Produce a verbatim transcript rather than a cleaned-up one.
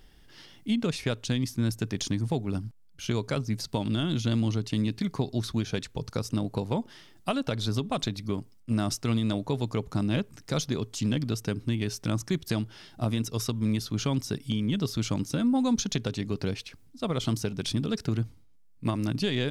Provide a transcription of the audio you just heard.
i doświadczeń synestetycznych w ogóle. Przy okazji wspomnę, że możecie nie tylko usłyszeć podcast naukowo, ale także zobaczyć go. Na stronie naukowo kropka net każdy odcinek dostępny jest z transkrypcją, a więc osoby niesłyszące i niedosłyszące mogą przeczytać jego treść. Zapraszam serdecznie do lektury. Mam nadzieję,